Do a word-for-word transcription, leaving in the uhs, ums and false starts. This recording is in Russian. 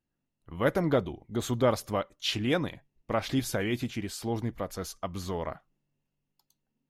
В этом году государства-члены прошли в Совете через сложный процесс обзора.